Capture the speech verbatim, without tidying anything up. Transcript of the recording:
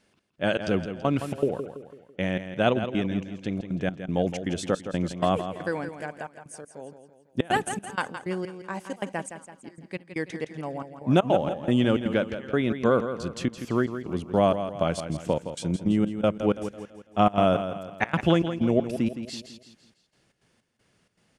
At a one four. And that'll be an interesting one down in Moultrie to start things off. Everyone's got that one circled. Yeah. That's not really, I feel like that's going to be your traditional one. No, and you know, you've got Perry and Burke as a two three that was brought by some folks. And then you end up with uh, Appling Northeast.